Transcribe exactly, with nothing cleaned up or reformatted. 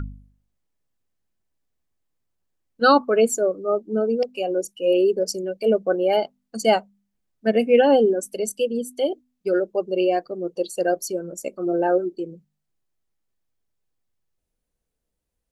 No, por eso, no, no digo que a los que he ido, sino que lo ponía, o sea, me refiero a de los tres que diste, yo lo pondría como tercera opción, o sea, como la última.